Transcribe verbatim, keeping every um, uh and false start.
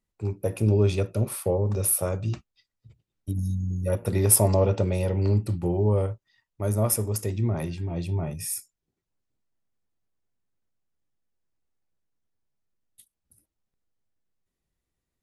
com tecnologia tão foda, sabe? E a trilha sonora também era muito boa. Mas, nossa, eu gostei demais, demais, demais.